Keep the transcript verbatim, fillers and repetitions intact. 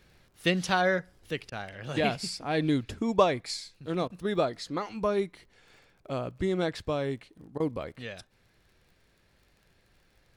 Thin tire, thick tire. Like, yes, I knew two bikes. Or no, three bikes. Mountain bike, uh, B M X bike, road bike. Yeah.